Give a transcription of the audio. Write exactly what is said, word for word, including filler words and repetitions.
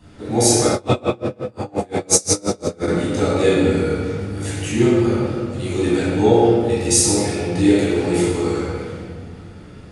Bon, c'est pas grave, on verra ça dans l'éternel futur, au niveau des malmorts, les descentes, les montées, à quel moment il faut